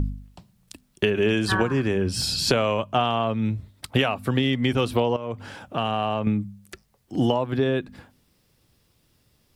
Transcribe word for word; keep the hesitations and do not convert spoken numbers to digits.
It is what it is. So, um, yeah, for me, Mythos Volo, um, loved it.